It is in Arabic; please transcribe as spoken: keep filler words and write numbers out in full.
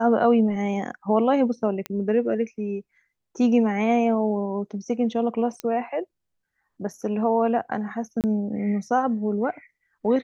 صعب قوي معايا. هو والله بص اقول لك، المدربة قالت لي تيجي معايا وتمسكي ان شاء الله كلاس واحد، بس اللي هو لا، انا حاسة انه صعب والوقت. وغير